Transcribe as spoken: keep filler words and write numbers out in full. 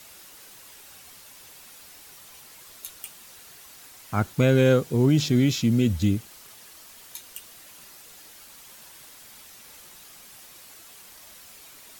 Àpẹẹrẹ oríṣiríṣi méje.